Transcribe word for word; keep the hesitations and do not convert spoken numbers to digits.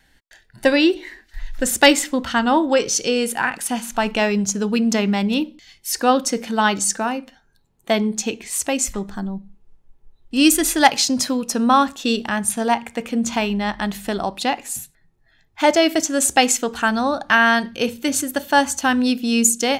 Three, the Spaceful panel, which is accessed by going to the Window menu, scroll to Kaleidoscribe, then tick Spaceful panel. Use the selection tool to marquee and select the container and fill objects. Head over to the Spaceful panel, and if this is the first time you've used it,